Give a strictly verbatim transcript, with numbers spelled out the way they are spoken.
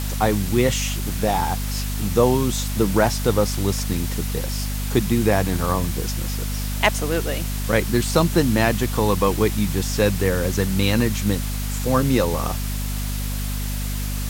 I wish that those, the rest of us listening to this, could do that in our own businesses. Absolutely. Right. There's something magical about what you just said there as a management formula